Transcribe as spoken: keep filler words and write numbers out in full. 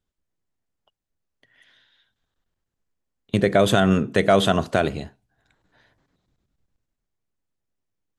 Y te causan, te causa nostalgia.